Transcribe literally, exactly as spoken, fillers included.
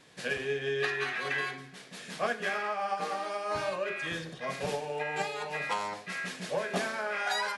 Оня, отец плохой.